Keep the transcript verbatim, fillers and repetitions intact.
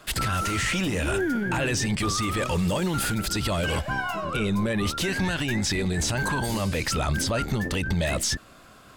K T Skilehrer. Alles inklusive um neunundfünfzig Euro. In Mönchkirchen, Mariensee und in Sankt Corona am Wechsel am zweiten und dritten März.